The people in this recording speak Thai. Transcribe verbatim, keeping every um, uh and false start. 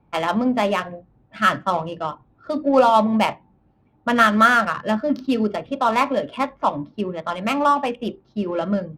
แต่แล้วมึงจะยังหารสองอีกอ่ะคือกูรอมึงแบบมานานมากอ่ะแล้วคือคิวจากที่ตอนแรกเหลือแค่สองคิวเนี่ยตอนนี้แม่งล่อไปสิบคิวแล้วมึง